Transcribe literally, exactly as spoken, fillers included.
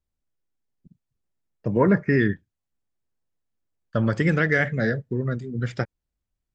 طب بقول لك ايه؟ طب ما تيجي نراجع احنا ايام كورونا دي ونفتح